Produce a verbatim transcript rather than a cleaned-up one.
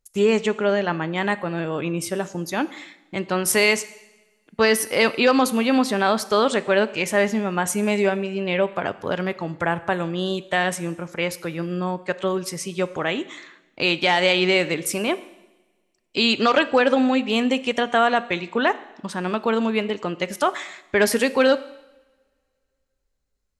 diez, yo creo, de la mañana cuando inició la función. Entonces, pues eh, íbamos muy emocionados todos. Recuerdo que esa vez mi mamá sí me dio a mí dinero para poderme comprar palomitas y un refresco y uno que otro dulcecillo por ahí, eh, ya de ahí de- del cine. Y no recuerdo muy bien de qué trataba la película, o sea, no me acuerdo muy bien del contexto, pero sí recuerdo